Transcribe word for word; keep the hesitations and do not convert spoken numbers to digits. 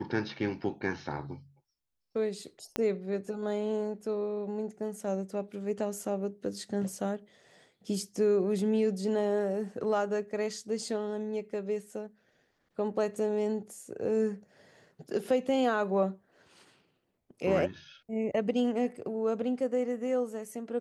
Portanto, fiquei um pouco cansado. Pois, percebo, eu também estou muito cansada, estou a aproveitar o sábado para descansar, que isto, os miúdos na, lá da creche deixam a minha cabeça completamente eh, feita em água. É, Pois, é a, brin a, o- a brincadeira deles é sempre